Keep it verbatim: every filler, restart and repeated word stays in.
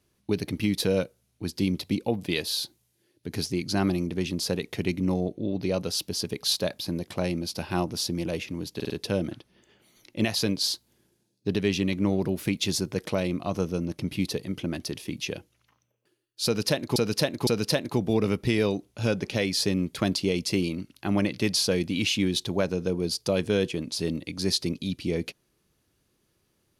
with the computer was deemed to be obvious because the examining division said it could ignore all the other specific steps in the claim as to how the simulation was determined. In essence, the division ignored all features of the claim other than the computer-implemented feature. So the technical, so the technical, so the Technical Board of Appeal heard the case in twenty eighteen, and when it did so, the issue as to whether there was divergence in existing E P O